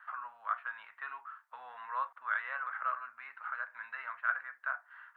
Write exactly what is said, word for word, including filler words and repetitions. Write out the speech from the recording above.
عشان يقتله هو ومراته وعياله ويحرقوا له البيت وحاجات من دي ومش عارف ايه بتاع.